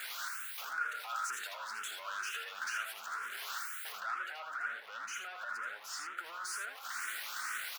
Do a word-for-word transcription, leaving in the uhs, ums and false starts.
hundertachtzigtausend neue Stellen geschaffen haben. Und damit haben wir eine Benchmark, also eine Zielgröße,